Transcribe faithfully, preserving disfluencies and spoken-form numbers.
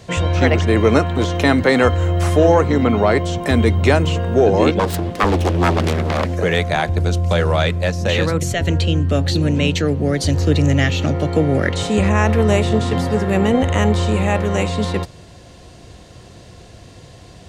She was a relentless campaigner for human rights and against war. Critic, activist, playwright, essayist. She wrote seventeen books and won major awards, including the National Book Award. She had relationships with women, and she had relationships